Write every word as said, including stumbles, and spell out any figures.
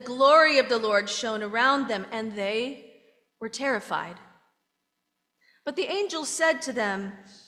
glory of the Lord shone around them, and they were terrified. But the angel said to them,